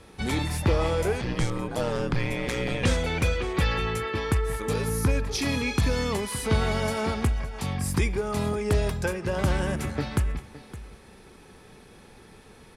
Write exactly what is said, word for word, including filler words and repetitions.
Milk staraniu avea, svesečenikao san, stigao je taj dan.